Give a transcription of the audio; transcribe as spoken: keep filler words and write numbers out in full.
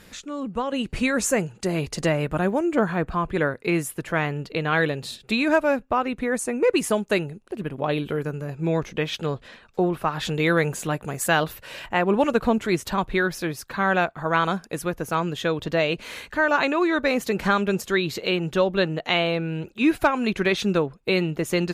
National Body Piercing Day today, but I wonder how popular is the trend in Ireland. Do you have a body piercing? Maybe something a little bit wilder than the more traditional old-fashioned earrings like myself. Uh, well, one of the country's top piercers, Carla Harana, is with us on the show today. Carla, I know you're based in Camden Street in Dublin. Um, you family tradition, though, in this industry.